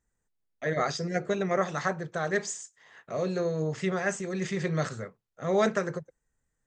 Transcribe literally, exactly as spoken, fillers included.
ايوه، عشان انا كل ما اروح لحد بتاع لبس اقول له في مقاسي، يقول لي في في المخزن. هو انت اللي كنت